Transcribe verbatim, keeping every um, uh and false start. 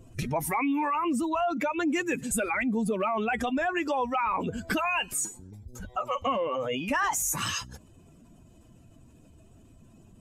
People from around the world come and get it. The line goes around like a merry-go-round. Cut! Uh, uh, yes. Cut!